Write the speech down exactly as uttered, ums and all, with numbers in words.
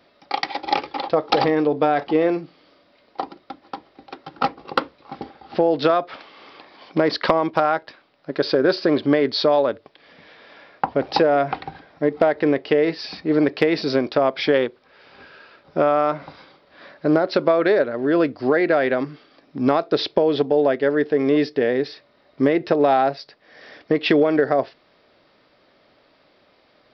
Tuck the handle back in. Folds up. Nice compact. Like I say, this thing's made solid. But uh, right back in the case. Even the case is in top shape. Uh, and that's about it. A really great item. Not disposable like everything these days. Made to last. Makes you wonder how